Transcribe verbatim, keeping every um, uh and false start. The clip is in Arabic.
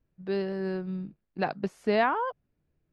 ب... لا بالساعة.